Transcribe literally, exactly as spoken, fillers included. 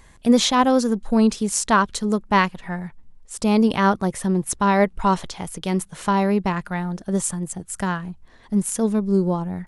In the shadows of the point, he stopped to look back at her, standing out like some inspired prophetess against the fiery background of the sunset sky and silver blue water.